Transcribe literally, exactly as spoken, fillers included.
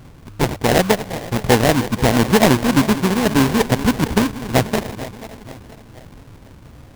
Escalade, un programme qui permet d'y réaliser de découvrir des jeux à petit prix grâce à